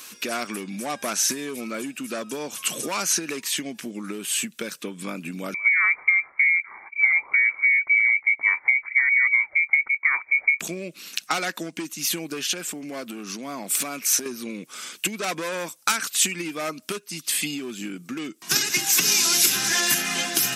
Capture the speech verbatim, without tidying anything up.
car le mois passé, on a eu tout d'abord trois sélections pour le Super Top vingt du mois. À la compétition des chefs au mois de juin en fin de saison. Tout d'abord, Art Sullivan, Petite fille aux yeux bleus.